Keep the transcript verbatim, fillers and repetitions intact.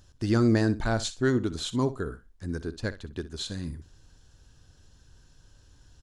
The young man passed through to the smoker, and the detective did the same.